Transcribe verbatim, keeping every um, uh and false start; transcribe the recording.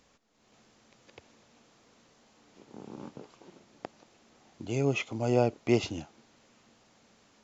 девочка моя песня